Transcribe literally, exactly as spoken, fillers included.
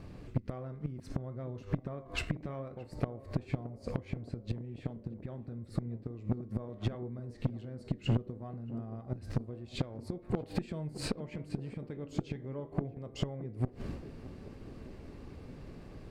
szpitalem i wspomagało szpital. Szpital powstał w tysiąc osiemset dziewięćdziesiątym piątym, w sumie to już były dwa oddziały, męski i żeński, przygotowane na sto dwadzieścia osób. Od tysiąc osiemset dziewięćdziesiątego trzeciego roku, na przełomie dwóch